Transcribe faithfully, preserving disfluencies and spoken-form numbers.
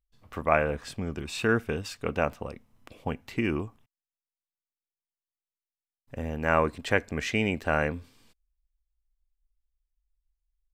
provide a smoother surface, go down to like zero point two. And now we can check the machining time.